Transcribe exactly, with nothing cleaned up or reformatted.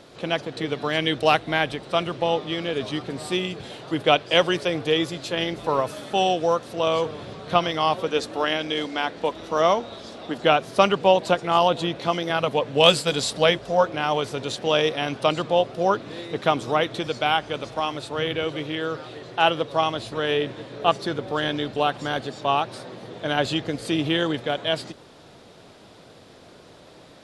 Connected to the brand new Blackmagic Thunderbolt unit. As you can see, we've got everything daisy chained for a full workflow coming off of this brand new MacBook Pro. We've got Thunderbolt technology coming out of what was the display port, now is the display and Thunderbolt port. It comes right to the back of the Promise Raid over here, out of the Promise Raid, up to the brand new Blackmagic box. And as you can see here, we've got S D